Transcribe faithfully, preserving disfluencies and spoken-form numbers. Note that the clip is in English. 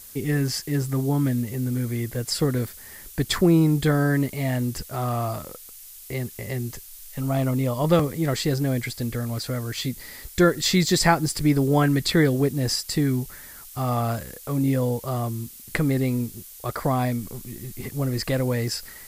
is is the woman in the movie that's sort of between Dern and uh and and and Ryan O'Neal. Although, you know, she has no interest in Dern whatsoever. She Dern, she just happens to be the one material witness to uh O'Neal um committing a crime, one of his getaways,